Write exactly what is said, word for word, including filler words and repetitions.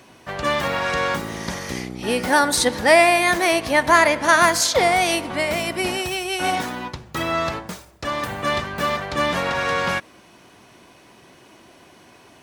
He comes to play and make your body parts shake, baby.